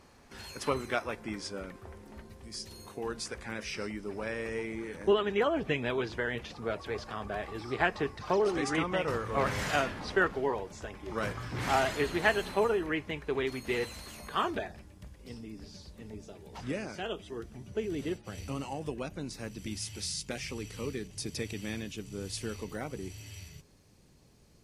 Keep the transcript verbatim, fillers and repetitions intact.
That's why we've got like these uh, these chords that kind of show you the way. Well, I mean, the other thing that was very interesting about Space Combat is we had to totally Space rethink, or, or uh, Spherical Worlds, thank you. Right. Uh, is we had to totally rethink the way we did combat in these in these levels. Yeah. The setups were completely different. Oh, and all the weapons had to be spe specially coded to take advantage of the spherical gravity.